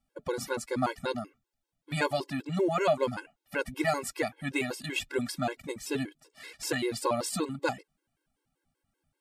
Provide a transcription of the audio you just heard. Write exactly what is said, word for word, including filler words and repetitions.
på den svenska marknaden. Vi har valt ut några av de här för att granska hur deras ursprungsmärkning ser ut, säger Sara Sundberg.